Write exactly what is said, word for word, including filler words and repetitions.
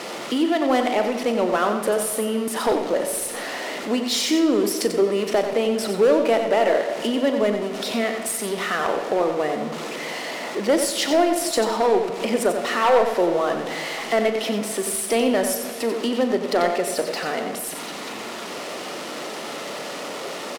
Even when everything around us seems hopeless, we choose to believe that things will get better, even when we can't see how or when. This choice to hope is a powerful one, and it can sustain us through even the darkest of times.